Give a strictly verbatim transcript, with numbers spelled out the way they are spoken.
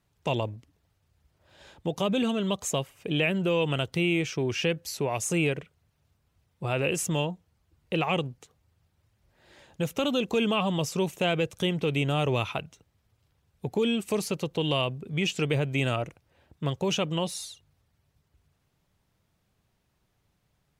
طلب. مقابلهم المقصف اللي عنده مناقيش وشيبس وعصير، وهذا اسمه العرض. نفترض الكل معهم مصروف ثابت قيمته دينار واحد، وكل فرصة الطلاب بيشتروا بهالدينار منقوشة بنص